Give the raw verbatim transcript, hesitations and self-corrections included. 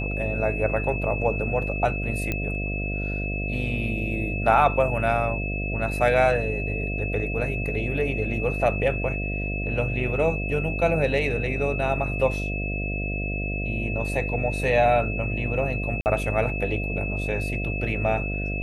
en la guerra contra Voldemort al principio. Y nada, pues una, una saga de, de, de películas increíbles y de libros también, pues. En los libros yo nunca los he leído, he leído nada más dos. Y no sé cómo sean los libros en comparación a las películas. No sé si tu prima